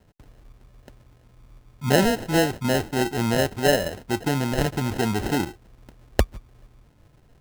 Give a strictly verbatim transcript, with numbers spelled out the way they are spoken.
Menace lives mostly in northwest between the mountains and the sea.